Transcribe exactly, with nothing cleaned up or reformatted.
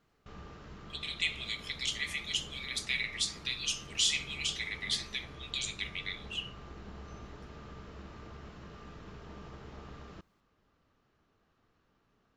Otro tipo de objetos gráficos pueden estar representados por símbolos que representen puntos determinados.